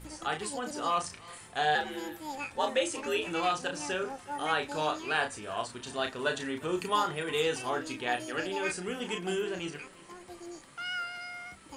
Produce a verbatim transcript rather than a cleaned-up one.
I just want to ask, um, well, basically, in the last episode, I caught Latios, which is like a legendary Pokemon. Here it is, hard to get. He already knows some really good moves, and he's...